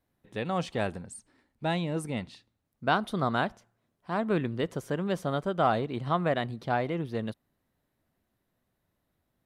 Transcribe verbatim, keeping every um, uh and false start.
Hoş geldiniz. Ben Yağız Genç. Ben Tuna Mert. Her bölümde tasarım ve sanata dair ilham veren hikayeler üzerine